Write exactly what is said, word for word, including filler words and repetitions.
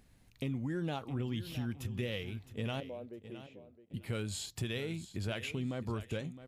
And we're not really here today, and I'm on vacation because today is actually my birthday.